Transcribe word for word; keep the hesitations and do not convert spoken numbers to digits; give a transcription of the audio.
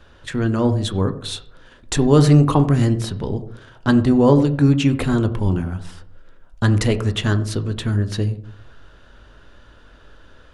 in all his works, to us incomprehensible, and do all the good you can upon earth, and take the chance of eternity.